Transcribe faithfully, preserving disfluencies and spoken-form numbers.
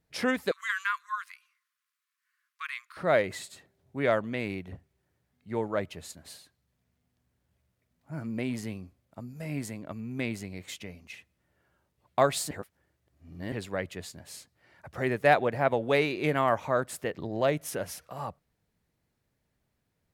Truth that we are not worthy, but in Christ we are made your righteousness. An amazing, amazing, amazing exchange. Our sin, his righteousness. I pray that that would have a way in our hearts that lights us up